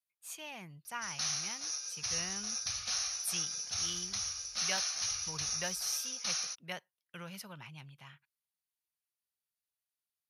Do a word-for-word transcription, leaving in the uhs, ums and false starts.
现在 하면 지금, 지, 몇, 뭐 우리 몇 시 할 때 몇으로 해석을 많이 합니다.